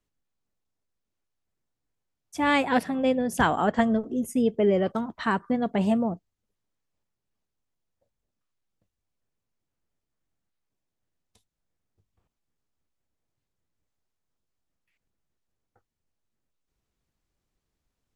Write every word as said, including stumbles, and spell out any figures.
ใช่เอาทั้งไดโนเสาร์เอาทั้งนกอินทรีไปเลยเราต้องพาเพื่อนเราไปให้หมด